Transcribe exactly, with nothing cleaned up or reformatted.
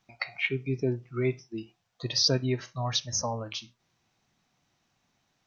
and contributed greatly to the study of Norse mythology.